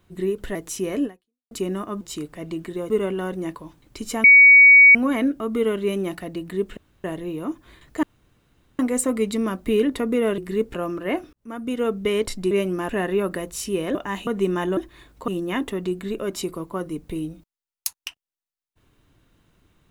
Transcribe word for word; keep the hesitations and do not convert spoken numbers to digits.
digri prauchiel, otieno obchiko ka digri obiro lor nyaka tich ang'wen obiro rieny nyaka digri prariyo, ka ngeso gi jumapil to biro digri promre mabiro bet digri mar prariyo gachiel ahinya dhi malo kohinya to digri ochiko kodhi piny.